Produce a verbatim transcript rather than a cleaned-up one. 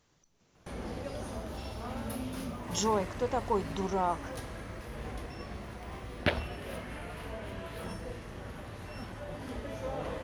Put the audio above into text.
джой кто такой дурак